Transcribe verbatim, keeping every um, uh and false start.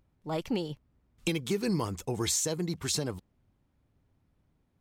Like me. In a given month, over seventy percent of